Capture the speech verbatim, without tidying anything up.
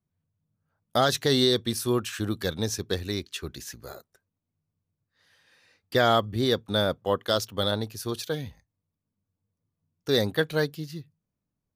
आज का ये एपिसोड शुरू करने से पहले एक छोटी सी बात। क्या आप भी अपना पॉडकास्ट बनाने की सोच रहे हैं? तो एंकर ट्राई कीजिए।